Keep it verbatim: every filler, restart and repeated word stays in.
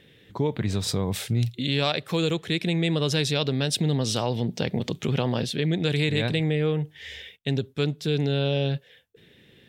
goedkoper is of zo, of niet? Ja, ik hou daar ook rekening mee, maar dan zeggen ze, ja, de mens moet nog maar zelf ontdekken wat dat programma is. Wij moeten daar geen rekening ja. mee houden. In de punten... Uh,